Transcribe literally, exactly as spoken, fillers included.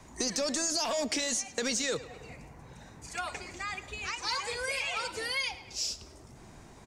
Don't do this at home, kids. That means you. Joe, she's not a kid. I'll do it. I'll do it.